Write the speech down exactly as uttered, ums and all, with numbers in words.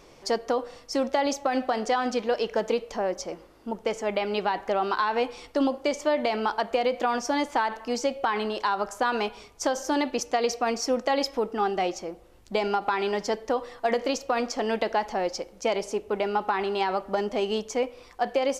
જથ્થો સુડતાલીસ પોઈન્ટ પંચાવન જેટલો એકત્રિત થયો છે। મુક્તેશ્વર ડેમની વાત કરવામાં આવે તો મુક્તેશ્વર ડેમમાં અત્યારે ત્રણસો ને સાત ક્યુસેક પાણીની આવક સામે છસો ને પિસ્તાલીસ પોઈન્ટ સુડતાલીસ ફૂટ નોંધાઈ છે। ડેમમાં પાણીનો જથ્થો અડત્રીસ પોઈન્ટ છન્નું ટકા થયો છે, જ્યારે સીપુ ડેમમાં પાણીની આવક બંધ થઈ ગઈ છે। અત્યારે